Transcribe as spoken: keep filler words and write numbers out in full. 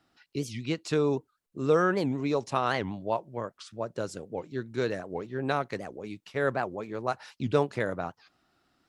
is you get to learn in real time what works, what doesn't, what you're good at, what you're not good at, what you care about, what you're like, you don't care about.